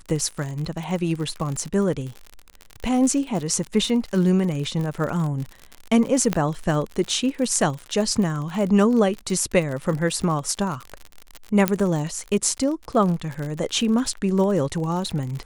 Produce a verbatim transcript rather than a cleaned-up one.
relieved this friend of a heavy responsibility. Pansy had a sufficient illumination of her own, and Isabel felt that she herself just now had no light to spare from her small stock. Nevertheless, it still clung to her that she must be loyal to Osmond,